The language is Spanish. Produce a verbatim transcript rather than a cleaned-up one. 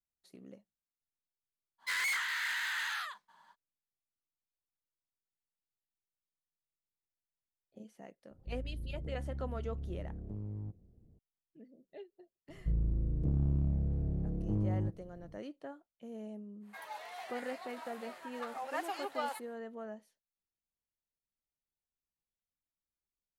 posible. Exacto. Es mi fiesta y voy a hacer como yo quiera. Ok, ya lo tengo anotadito. Em, con respecto al vestido, ¿cómo fue tu vestido de bodas?